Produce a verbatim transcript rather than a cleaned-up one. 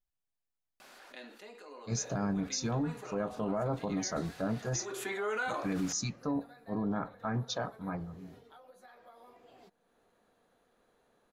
Esta anexión fue aprobada por los habitantes de plebiscito por una ancha mayoría.